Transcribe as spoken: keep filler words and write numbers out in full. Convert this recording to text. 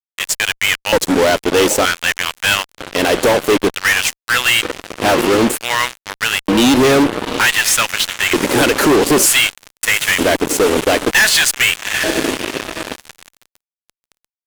it's going to be in Baltimore after they sign Le'Veon Bell. And I don't think that the Raiders really have room for him or really need him. I just selfishly think it'd be kind of cool to see Tay Train back in Cleveland. That's just me.